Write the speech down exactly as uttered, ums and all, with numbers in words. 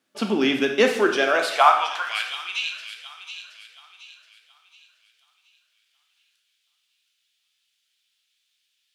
to believe that if we're generous, God will provide what we need.